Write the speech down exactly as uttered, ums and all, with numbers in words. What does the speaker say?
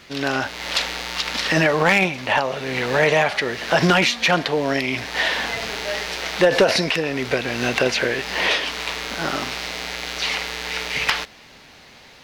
And, uh, and it rained, hallelujah, right after it. A nice gentle rain. That doesn't get any better than that, that's right. Um,